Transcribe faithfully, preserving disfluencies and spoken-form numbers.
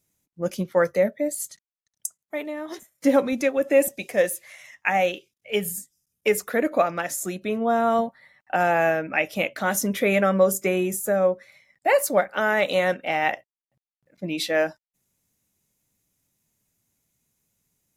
looking for a therapist right now to help me deal with this, because I is is critical. I'm not sleeping well. Um, I can't concentrate on most days. So that's where I am at, Phoenicia.